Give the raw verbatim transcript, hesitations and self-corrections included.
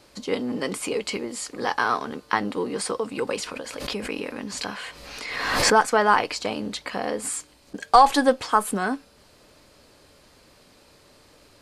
and then C O two is let out, and, and all your sort of your waste products like urea and stuff. So that's where that exchange occurs. After the plasma,